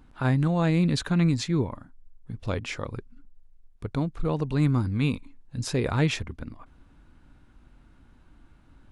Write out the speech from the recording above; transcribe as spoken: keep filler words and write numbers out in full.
"I know I ain't as cunning as you are," replied Charlotte, "but don't put all the blame on me and say I should have been lucky."